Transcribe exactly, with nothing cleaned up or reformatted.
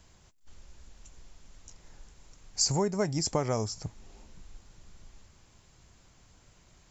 свой два гис пожалуйста